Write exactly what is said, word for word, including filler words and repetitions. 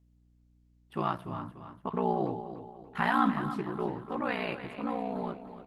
좋아, 좋아, 좋아. 서로 다양한 방식으로 서로의 그 선호